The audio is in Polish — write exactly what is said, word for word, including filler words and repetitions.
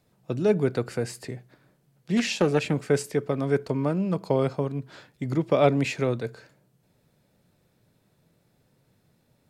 Odległe to kwestie. Bliższa zaś kwestia, panowie, to Menno Koehorn i grupa Armii Środek.